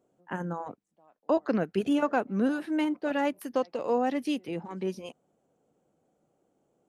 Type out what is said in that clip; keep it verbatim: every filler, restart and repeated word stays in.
あの、多くのビデオがムーブメントライツドットオーアールジーというホームページに